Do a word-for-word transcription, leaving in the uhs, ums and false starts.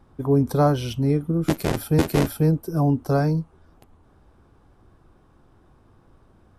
Chegou em trajes negros, fica em frente, fica em frente a um trem.